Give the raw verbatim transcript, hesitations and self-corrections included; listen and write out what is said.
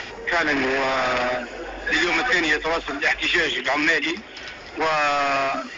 كان انه اليوم الثاني يتواصل الاحتجاج العمالي و